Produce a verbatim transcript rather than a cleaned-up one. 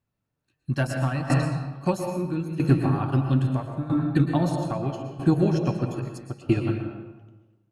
Das heißt, kostengünstige Waren und Waffen im Austausch für Rohstoffe zu exportieren.